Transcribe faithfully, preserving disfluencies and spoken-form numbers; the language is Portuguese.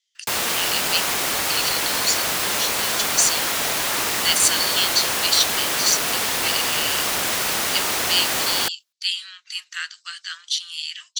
Ele é bem criminoso, tipo assim, nessa linha de investimentos. Eu, é, eu meio que tenho tentado guardar um dinheiro